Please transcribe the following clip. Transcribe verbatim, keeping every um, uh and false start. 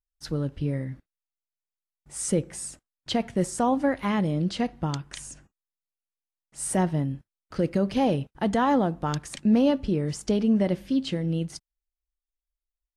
will appear. six. Check the Solver add-in checkbox. seven. Click OK. A dialog box may appear stating that a feature needs